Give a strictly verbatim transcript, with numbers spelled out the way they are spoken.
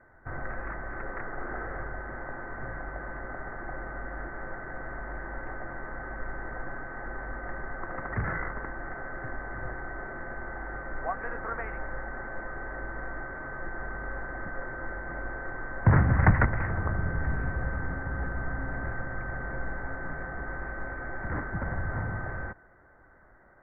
One minute remaining.